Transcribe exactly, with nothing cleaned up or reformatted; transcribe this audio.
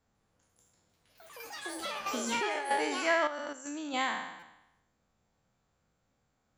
что ты сделал из меня